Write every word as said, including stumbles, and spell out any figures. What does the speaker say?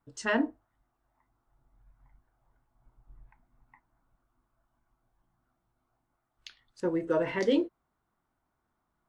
ten. So we've got a heading,